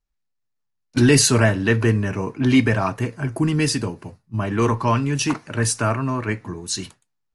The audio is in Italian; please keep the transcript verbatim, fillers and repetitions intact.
Le sorelle vennero liberate alcuni mesi dopo, ma i loro coniugi restarono reclusi.